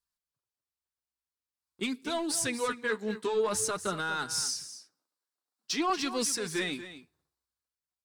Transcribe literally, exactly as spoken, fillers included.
Então o Senhor perguntou a Satanás: de onde você vem?